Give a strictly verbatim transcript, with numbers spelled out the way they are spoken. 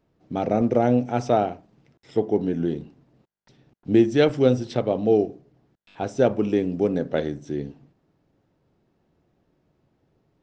marangrang a sa hlokomelweng. Metsi a fuwang setjhaba moo ha se a boleng bo nepahetseng.